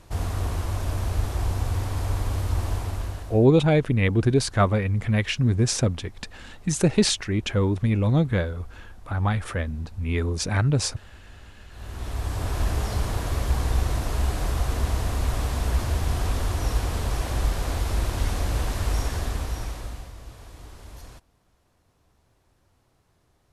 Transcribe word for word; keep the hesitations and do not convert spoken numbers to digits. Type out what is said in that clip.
All that I have been able to discover in connection with this subject is the history told me long ago by my friend Niels Anderson.